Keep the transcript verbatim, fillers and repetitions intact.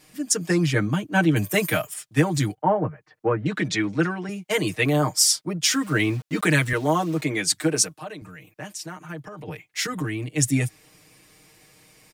even some things you might not even think of. They'll do all of it, while you can do literally anything else. With TruGreen, you can have your lawn looking as good as a putting green. That's not hyperbole. TruGreen is the